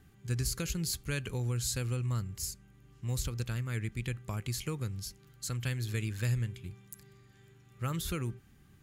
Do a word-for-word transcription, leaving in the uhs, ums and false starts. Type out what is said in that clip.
The discussion spread over several months. Most of the time I repeated party slogans, sometimes very vehemently. Ram Swaroop,